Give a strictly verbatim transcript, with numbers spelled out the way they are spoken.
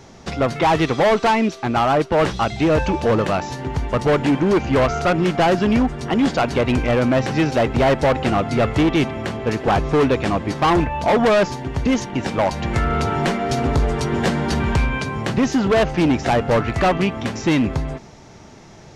Love gadget of all times, and our iPods are dear to all of us. But what do you do if yours suddenly dies on you and you start getting error messages like the iPod cannot be updated, the required folder cannot be found, or worse, disk is locked? This is where Phoenix iPod Recovery kicks in.